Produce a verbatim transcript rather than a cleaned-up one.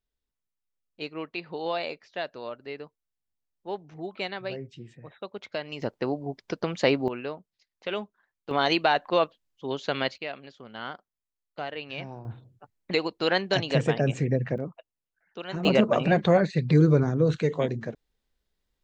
एक रोटी हो और एक्स्ट्रा तो और दे दो। वो भूख है ना भाई, वही चीज है। उसका कुछ कर नहीं सकते, वो भूख तो तुम सही बोल रहे हो। चलो, तुम्हारी बात को अब सोच समझ के हमने सुना, करेंगे। हाँ, देखो तुरंत तो नहीं अच्छे कर से पाएंगे, कंसीडर करो। तुरंत हाँ नहीं कर मतलब अपना पाएंगे। थोड़ा शेड्यूल बना लो, उसके हम्म, अकॉर्डिंग करो।